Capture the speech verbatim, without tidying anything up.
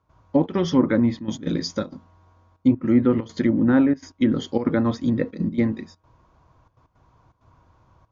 Otros organismos del Estado, incluidos los tribunales y los órganos independientes.